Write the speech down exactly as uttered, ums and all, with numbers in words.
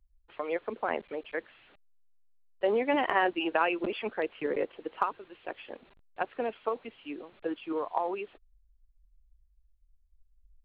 from your compliance matrix. Then you're going to add the evaluation criteria to the top of the section. That's going to focus you so that you are always